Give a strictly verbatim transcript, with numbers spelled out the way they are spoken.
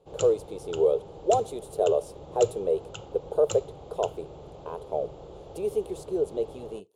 Curry's P C World wants you to tell us how to make the perfect coffee at home. Do you think your skills make you the